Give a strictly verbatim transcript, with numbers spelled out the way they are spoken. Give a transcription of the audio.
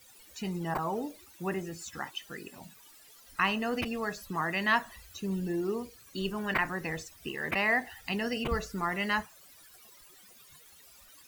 to know what is a stretch for you. I know that you are smart enough to move even whenever there's fear there. I know that you are smart enough